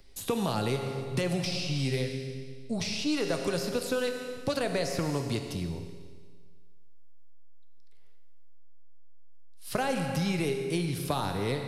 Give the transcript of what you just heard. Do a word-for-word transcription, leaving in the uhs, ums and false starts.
sto male, devo uscire. Uscire da quella situazione potrebbe essere un obiettivo. Fra il dire e il fare